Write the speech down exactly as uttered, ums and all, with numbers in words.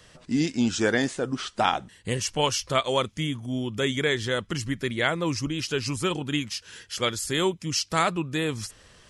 e ingerência do Estado. Em resposta ao artigo da Igreja Presbiteriana, o jurista José Rodrigues esclareceu que o Estado deve